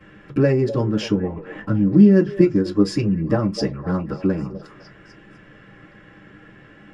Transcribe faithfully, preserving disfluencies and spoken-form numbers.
blazed on the shore, and weird figures were seen dancing around the flames.